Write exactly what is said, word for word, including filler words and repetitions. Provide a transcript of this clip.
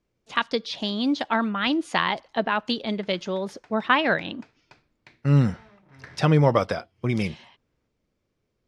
have to change our mindset about the individuals we're hiring. Mm. Tell me more about that. What do you mean?